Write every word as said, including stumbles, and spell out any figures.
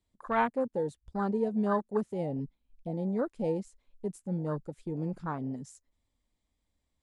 Crack it, there's plenty of milk within, and in your case, it's the milk of human kindness.